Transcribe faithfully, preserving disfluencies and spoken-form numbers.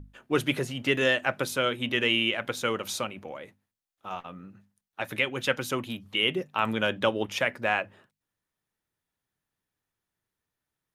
was because he did a episode. He did a episode of Sonny Boy. Um, I forget which episode he did. I'm gonna double check that.